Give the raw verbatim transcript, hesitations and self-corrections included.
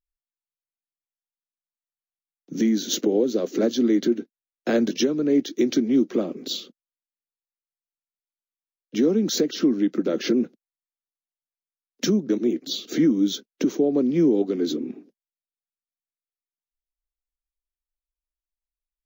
These spores are flagellated and germinate into new plants. During sexual reproduction, two gametes fuse to form a new organism.